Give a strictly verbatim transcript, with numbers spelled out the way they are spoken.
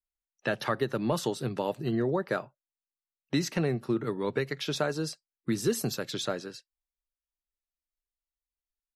that target the muscles involved in your workout. These can include aerobic exercises, resistance exercises,